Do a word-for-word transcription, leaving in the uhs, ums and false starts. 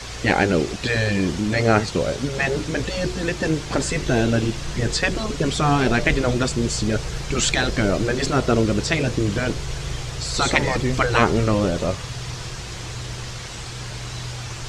Ja, I know. Det er en længere historie. Men, men det, det er lidt den princip, der er, når de bliver tæppet, jamen så er der ikke rigtig nogen, der sådan siger, du skal gøre. Men lige snart der er nogen, der betaler din løn, så, så kan de forlange noget af dig.